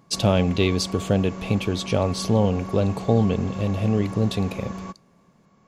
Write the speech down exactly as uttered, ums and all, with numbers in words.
This time, Davis befriended painters John Sloan, Glenn Coleman, and Henry Glintenkamp.